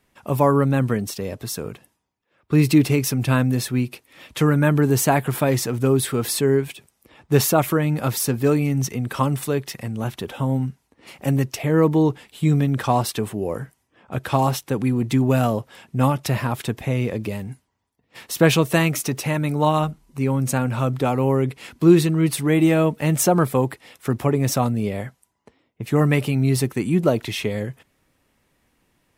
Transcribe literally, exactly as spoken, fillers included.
of our Remembrance Day episode. Please do take some time this week to remember the sacrifice of those who have served, the suffering of civilians in conflict and left at home, and the terrible human cost of war, a cost that we would do well not to have to pay again. Special thanks to Tamming Law, the owen sound hub dot org, Blues and Roots Radio, and Summerfolk for putting us on the air. If you're making music that you'd like to share,